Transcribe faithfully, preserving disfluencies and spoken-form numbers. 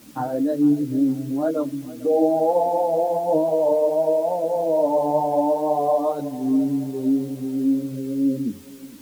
عليهم ولا الضالين